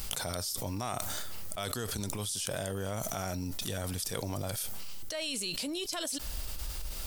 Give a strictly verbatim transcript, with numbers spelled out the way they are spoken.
cursed on that. I grew up in the Gloucestershire area, and yeah, I've lived here all my life. Daisy, can you tell us